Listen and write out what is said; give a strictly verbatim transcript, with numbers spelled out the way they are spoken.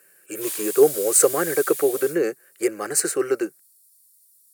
இன்னைக்கு ஏதோ மோசமா நடக்க போகுதுன்னு என் மனசு சொல்லுது.